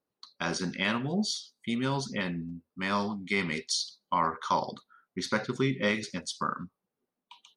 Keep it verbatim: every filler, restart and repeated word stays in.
As in animals, females and male gametes are called, respectively, eggs and sperm.